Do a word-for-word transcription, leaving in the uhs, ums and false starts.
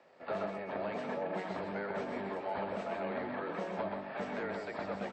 Doesn't mean to length four weeks, so bear with me for a moment. I know you've heard them, but there are six of them.